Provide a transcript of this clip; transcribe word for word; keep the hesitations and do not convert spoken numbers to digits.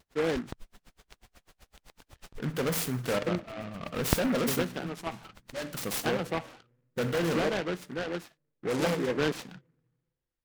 سؤال. انت بس انت آه، استنى بس يا باشا انا صح، لا انت انا خسران صح. صدقني لا لا غلط. يا باشا، لا يا باشا والله يا باشا